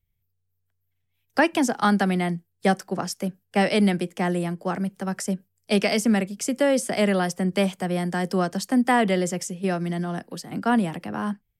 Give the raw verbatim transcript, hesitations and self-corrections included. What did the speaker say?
Kaikkensa antaminen jatkuvasti käy ennen pitkään liian kuormittavaksi, eikä esimerkiksi töissä erilaisten tehtävien tai tuotosten täydelliseksi hiominen ole useinkaan järkevää.